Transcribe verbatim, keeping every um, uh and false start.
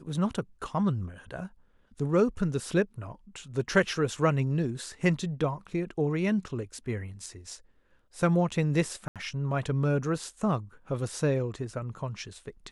It was not a common murder. The rope and the slipknot, the treacherous running noose, hinted darkly at Oriental experiences. Somewhat in this fashion might a murderous thug have assailed his unconscious victim.